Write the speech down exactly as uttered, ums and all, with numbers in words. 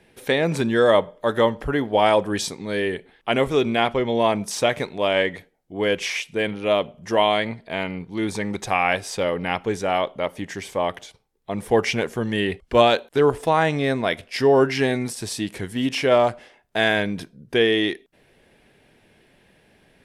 Fans in Europe are going pretty wild recently. I know for the Napoli-Milan second leg, which they ended up drawing and losing the tie, so Napoli's out. That future's fucked. Unfortunate for me. But they were flying in like Georgians to see Khvicha, and they